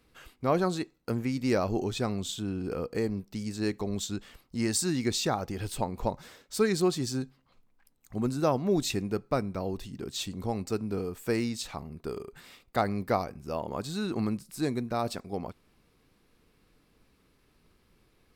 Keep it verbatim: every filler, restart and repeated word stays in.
然后像是 Nvidia 或像是呃 A M D 这些公司也是一个下跌的状况，所以说其实我们知道目前的半导体的情况真的非常的尴尬，你知道吗？就是我们之前跟大家讲过嘛。